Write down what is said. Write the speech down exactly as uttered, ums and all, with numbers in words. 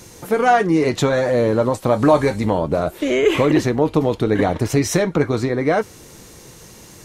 Ferragni, cioè la nostra blogger di moda. Sì. Oggi sei molto molto elegante, sei sempre così elegante?